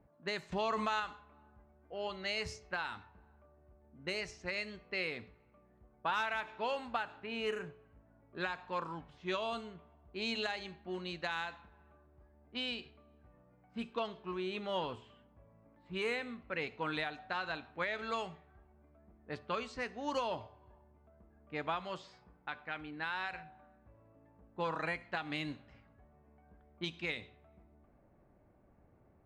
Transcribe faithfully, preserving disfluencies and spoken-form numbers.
de forma honesta, decente, para combatir la corrupción y la impunidad. Y si concluimos siempre con lealtad al pueblo, estoy seguro que vamos a caminar correctamente y que